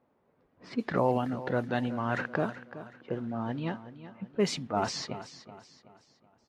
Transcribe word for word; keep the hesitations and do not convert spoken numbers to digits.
Si trovano tra Danimarca, Germania e Paesi Bassi.